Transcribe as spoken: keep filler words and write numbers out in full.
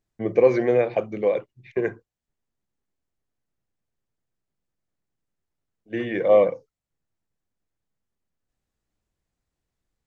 مترازي منها لحد دلوقتي. ليه اه.